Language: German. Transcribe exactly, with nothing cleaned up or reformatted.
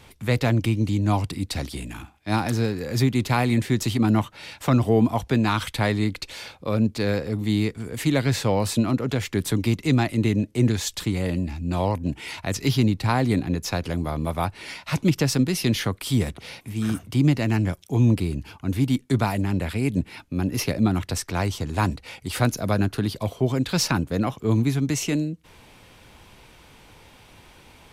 wettern gegen die Norditaliener. Ja, also Süditalien fühlt sich immer noch von Rom auch benachteiligt und äh, irgendwie viele Ressourcen und Unterstützung geht immer in den industriellen Norden. Als ich in Italien eine Zeit lang war, hat mich das ein bisschen schockiert, wie die miteinander umgehen und wie die übereinander reden. Man ist ja immer noch das gleiche Land. Ich fand es aber natürlich auch hochinteressant, wenn auch irgendwie so ein bisschen